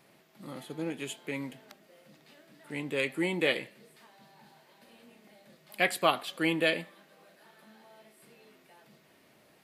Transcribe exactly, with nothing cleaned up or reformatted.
Oh, so then it just binged Green Day, Green Day. Xbox, Green Day.